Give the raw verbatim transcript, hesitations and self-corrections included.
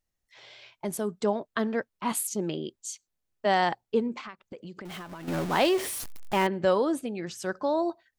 And so don't underestimate the impact that you can have on your life and those in your circle